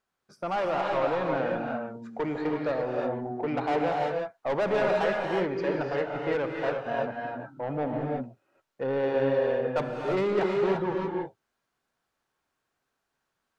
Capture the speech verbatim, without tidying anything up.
الصناعي بقى حوالينا في كل حتة أو كل حاجة، أو بقى بيعمل حاجات كتير، بيساعدنا في حاجات كتيرة في حياتنا يعني عموما. إيه طب إيه هي حدوده؟